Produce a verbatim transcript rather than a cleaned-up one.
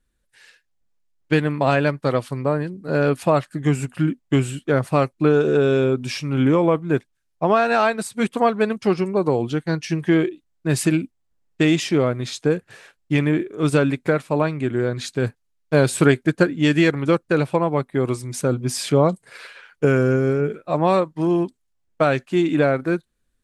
Benim ailem tarafından e, farklı gözüklü göz yani farklı e, düşünülüyor olabilir. Ama yani aynısı büyük ihtimal benim çocuğumda da olacak. Yani çünkü nesil değişiyor hani işte yeni özellikler falan geliyor yani işte e, sürekli te- yedi yirmi dört telefona bakıyoruz misal biz şu an. E, ama bu belki ileride